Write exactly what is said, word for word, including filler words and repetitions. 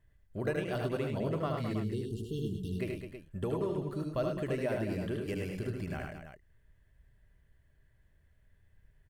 உடனே அதுவரை மௌனமாக இருந்தே புஷ்பேவின் தங்கை டோடோவுக்கு பல் கிடையாது என்று என்னை திருத்தினாள்.